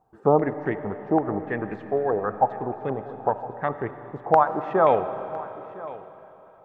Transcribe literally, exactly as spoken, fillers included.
Affirmative treatment of children with gender dysphoria at hospital clinics across the country is quietly shelved.